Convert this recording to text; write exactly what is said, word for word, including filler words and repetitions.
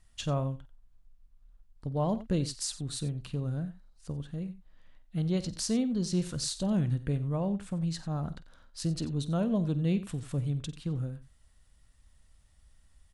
Child. The wild beasts will soon kill her, thought he, and yet it seemed as if a stone had been rolled from his heart, since it was no longer needful for him to kill her.